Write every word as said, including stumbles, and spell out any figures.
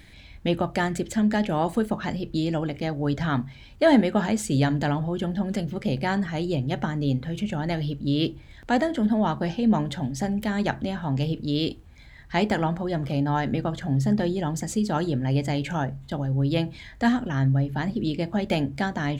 美國間接參加咗恢復核協議努力嘅會談，因為美國喺時任特朗普總統政府期間喺二零一八年退出咗呢個協議。拜登總統話佢希望重新加入呢一項嘅協議。喺特朗普任期內，美國重新對伊朗實施咗嚴厲嘅制裁，作為回應，德黑蘭違反協議嘅規定，加大咗